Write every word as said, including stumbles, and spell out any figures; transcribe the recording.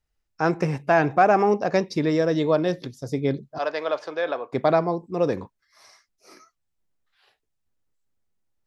Antes estaba en Paramount acá en Chile y ahora llegó a Netflix, así que ahora tengo la opción de verla porque Paramount no lo tengo.